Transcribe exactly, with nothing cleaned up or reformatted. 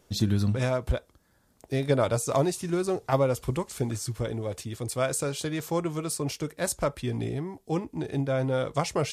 Nicht die Lösung. Ja, genau, das ist auch nicht die Lösung, aber das Produkt finde ich super innovativ. Und zwar ist das, stell dir vor, du würdest so ein Stück Esspapier nehmen, unten in deine Waschmaschine